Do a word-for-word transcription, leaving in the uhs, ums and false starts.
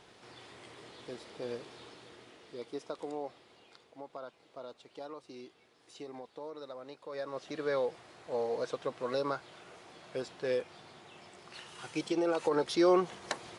Este, y aquí está como, como para, para chequearlo si, si el motor del abanico ya no sirve o, o es otro problema. Este, aquí tienen la conexión